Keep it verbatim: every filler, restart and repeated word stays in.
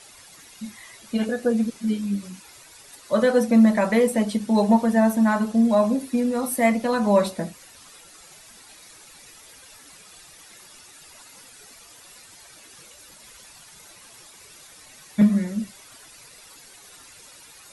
E outra coisa que, outra coisa que vem na minha cabeça é, tipo, alguma coisa relacionada com algum filme ou série que ela gosta. Uhum.